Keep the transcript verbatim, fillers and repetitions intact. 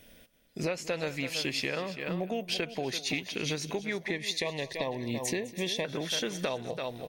Zastanowiwszy się, mógł przypuścić, że zgubił pierścionek na ulicy, wyszedłszy z domu.